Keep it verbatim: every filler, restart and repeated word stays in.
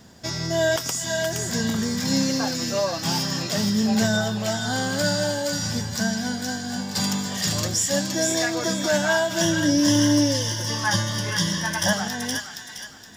Minamahal kita, ang sandaling pagbabalik.